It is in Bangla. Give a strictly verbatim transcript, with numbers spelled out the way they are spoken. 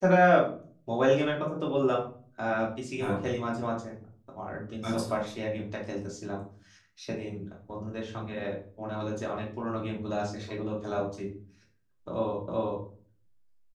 তাছাড়া মোবাইল গেমের কথা তো বললাম, পিসি গেমও হ্যাঁ। খেলি মাঝে মাঝে। তোমার প্রিন্স অফ আচ্ছা। পার্সিয়া গেমটা খেলতেছিলাম সেদিন বন্ধুদের সঙ্গে। মনে হলো যে অনেক পুরোনো গেম গুলো আছে সেগুলো খেলা উচিত। তো তো